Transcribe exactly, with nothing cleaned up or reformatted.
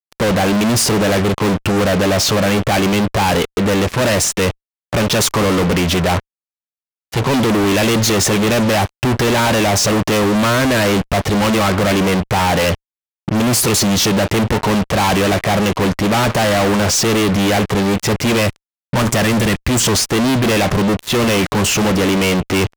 dal Ministro dell'Agricoltura, della Sovranità Alimentare e delle Foreste, Francesco Lollobrigida. Secondo lui la legge servirebbe a tutelare la salute umana e il patrimonio agroalimentare. Il Ministro si dice da tempo contrario alla carne coltivata e a una serie di altre iniziative volte a rendere più sostenibile la produzione e il consumo di alimenti.